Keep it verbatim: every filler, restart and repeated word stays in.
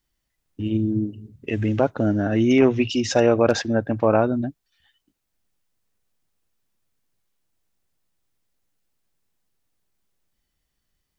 E é bem bacana. Aí eu vi que saiu agora a segunda temporada, né?